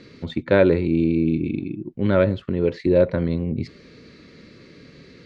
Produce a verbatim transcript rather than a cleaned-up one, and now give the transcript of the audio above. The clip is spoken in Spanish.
musicales y una vez en su universidad también hice